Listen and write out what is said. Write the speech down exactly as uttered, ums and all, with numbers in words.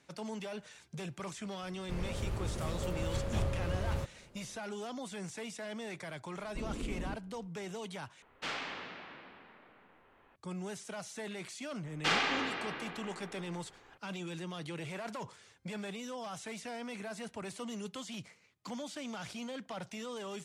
Mundial del próximo año en México, Estados Unidos y Canadá. Y saludamos en seis a eme de Caracol Radio a Gerardo Bedoya con nuestra selección en el único título que tenemos a nivel de mayores. Gerardo, bienvenido a seis a eme, gracias por estos minutos. ¿Y cómo se imagina el partido de hoy